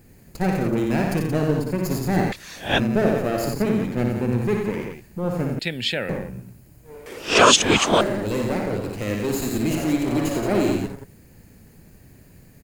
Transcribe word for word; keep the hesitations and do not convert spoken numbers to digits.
Title reenacted Melbourne's Prince's match, and Belfire Supreme confident of victory. More from Tim Sherrill. Just which one will unravel the canvas is a mystery for which to wade.